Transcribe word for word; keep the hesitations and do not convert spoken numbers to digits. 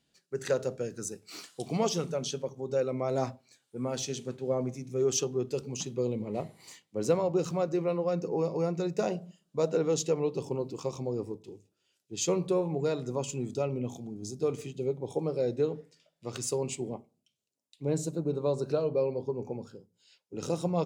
בתחילת הפרק הזה. וכמו שנתן שבח כבודה אל המעלה ומה שיש בתורה האמיתית והיושר ביותר כמו שהתברר למעלה, ועל זה אמר רבי נחמן דאב לנו אוריינתא ליטאי, באת לבאר שתי עמלות האחרונות וכך אמר יבוא טוב. לשון טוב מורה על הדבר שהוא נבדל מן החומרי, וזה טוב לפי שדבק בחומר ההיעדר והחיסרון שורה. ואין ספק בדבר זה כלל ובעל ומלכות במקום אחר. ולכך אמר